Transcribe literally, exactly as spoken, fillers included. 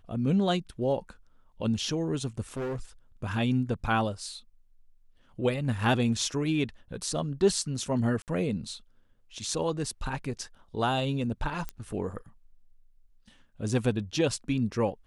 a moonlight walk on the shores of the Forth behind the palace, when, having strayed at some distance from her friends, she saw this packet lying in the path before her, as if it had just been dropped.